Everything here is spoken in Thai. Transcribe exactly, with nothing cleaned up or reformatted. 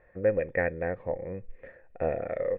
ไม่เหมือนกันนะของเอ่อ